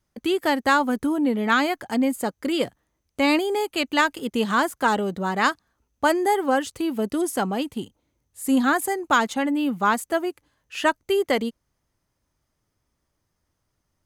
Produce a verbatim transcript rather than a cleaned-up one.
ગતિ કરતાં વધુ નિર્ણાયક અને સક્રિય, તેણીને કેટલાક ઇતિહાસકારો દ્વારા, પંદર વર્ષથી વધુ સમયથી, સિંહાસન પાછળની વાસ્તવિક શક્તિ તરીકે